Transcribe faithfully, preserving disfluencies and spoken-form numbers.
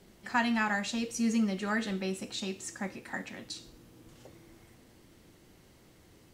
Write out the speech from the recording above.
cutting out our shapes using the Georgian Basic Shapes Cricut cartridge.